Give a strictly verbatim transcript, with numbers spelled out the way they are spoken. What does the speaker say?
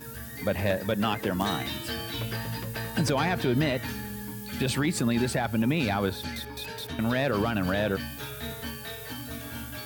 but ha- but not their minds. And so I have to admit, just recently this happened to me. I was in red or running red or